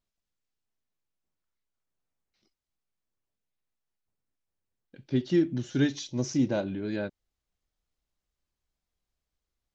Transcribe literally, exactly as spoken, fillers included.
Peki bu süreç nasıl ilerliyor? Yani